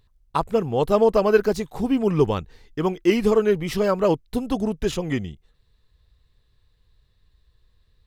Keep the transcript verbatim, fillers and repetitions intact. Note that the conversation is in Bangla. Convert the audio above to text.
আপনার মতামত আমাদের কাছে খুবই মূল্যবান এবং এই ধরনের বিষয় আমরা অত্যন্ত গুরুত্বের সঙ্গে নিই।